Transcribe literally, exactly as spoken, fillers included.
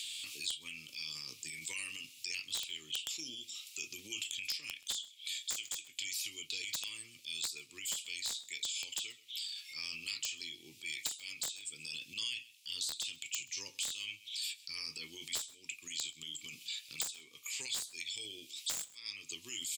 is when uh, the environment, the atmosphere is cool, that the wood contracts. So typically through a daytime, as the roof space gets hotter, uh, naturally it will be expansive, and then at night, as the temperature drops some, uh, there will be small degrees of movement, and so across the whole span of the roof,